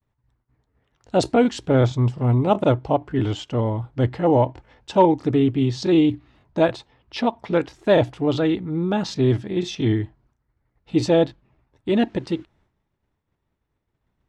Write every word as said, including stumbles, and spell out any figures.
A spokesperson for another popular store, the Co-op, told the B B C that chocolate theft was a massive issue. He said, in a particular